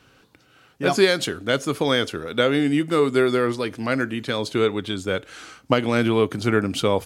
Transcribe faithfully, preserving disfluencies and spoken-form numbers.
That's yep. the answer. That's the full answer. I mean, you go there. There's like minor details to it, which is that Michelangelo considered himself